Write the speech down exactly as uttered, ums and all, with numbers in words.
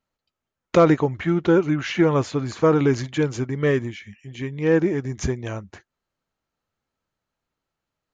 Tali computer riuscivano a soddisfare le esigenze di medici, ingegneri ed insegnanti.